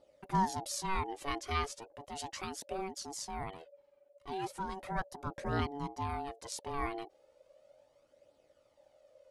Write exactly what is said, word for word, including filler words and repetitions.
Because absurd and fantastic, but there's a transparent sincerity, a youthful incorruptible pride and the daring of despair in it.